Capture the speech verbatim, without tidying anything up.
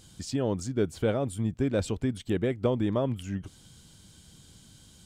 Ici, on dit de différentes unités de la Sûreté du Québec, dont des membres du